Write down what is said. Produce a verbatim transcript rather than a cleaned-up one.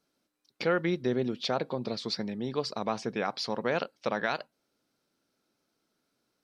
Kirby debe luchar contra sus enemigos a base de absorber, tragar